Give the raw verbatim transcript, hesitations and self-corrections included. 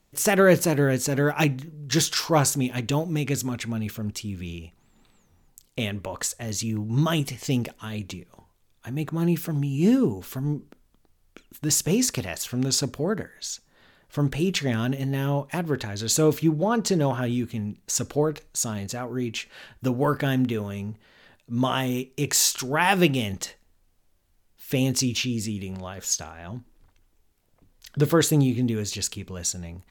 et cetera, et cetera, et cetera. I just trust me, I don't make as much money from T V and books as you might think I do. I make money from you, from the Space Cadets, from the supporters, from Patreon, and now advertisers. So if you want to know how you can support Science Outreach, the work I'm doing, my extravagant fancy cheese eating lifestyle, the first thing you can do is just keep listening.